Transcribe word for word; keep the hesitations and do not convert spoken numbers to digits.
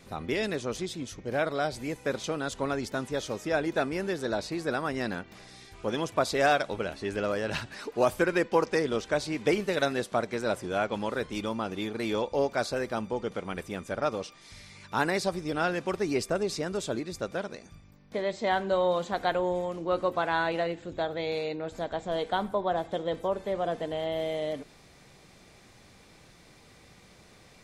También, eso sí, sin superar las diez personas con la distancia social, y también desde las seis de la mañana podemos pasear, o las seis de la mañana, o hacer deporte en los casi veinte grandes parques de la ciudad como Retiro, Madrid, Río o Casa de Campo, que permanecían cerrados. Ana es aficionada al deporte y está deseando salir esta tarde. Estoy deseando sacar un hueco para ir a disfrutar de nuestra casa de campo, para hacer deporte, para tener